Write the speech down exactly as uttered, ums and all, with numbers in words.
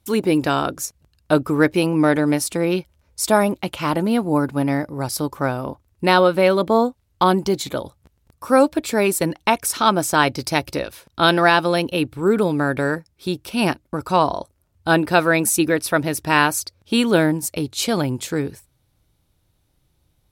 Sleeping Dogs, a gripping murder mystery starring Academy Award winner Russell Crowe. Now available on digital. Crowe portrays an ex-homicide detective unraveling a brutal murder he can't recall. Uncovering secrets from his past, he learns a chilling truth.